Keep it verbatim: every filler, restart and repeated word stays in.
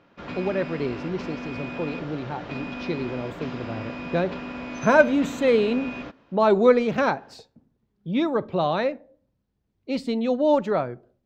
or whatever it is. In this instance, I'm calling it a woolly hat because it was chilly when I was thinking about it. Okay? Have you seen my woolly hat? You reply, it's in your wardrobe.